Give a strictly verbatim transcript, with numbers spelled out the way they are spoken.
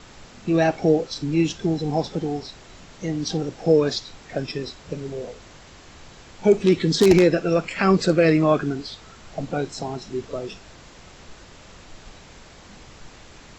new airports, new schools and hospitals in some of the poorest countries in the world. Hopefully you can see here that there are countervailing arguments on both sides of the equation.